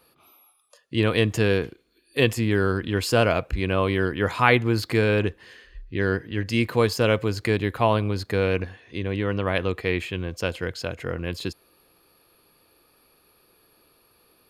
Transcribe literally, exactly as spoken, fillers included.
you know, into into your your setup. You know, your your hide was good, your your decoy setup was good, your calling was good. You know, you were in the right location, et cetera, et cetera. And it's just